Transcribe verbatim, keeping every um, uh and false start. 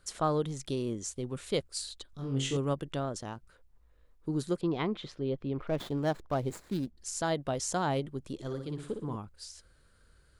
followed his gaze. They were fixed on mm. Monsieur Robert Darzac, who was looking anxiously at the impression left by his feet side by side with the elegant footmarks.